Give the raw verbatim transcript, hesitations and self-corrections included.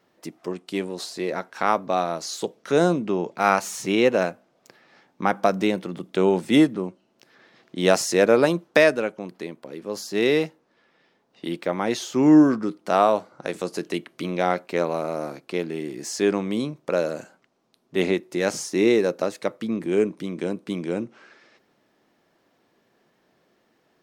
porque você acaba socando a cera mais para dentro do teu ouvido, e a cera ela empedra com o tempo, aí você fica mais surdo, tal, aí você tem que pingar aquela, aquele cerumim para derreter a cera, tal, ficar pingando, pingando, pingando.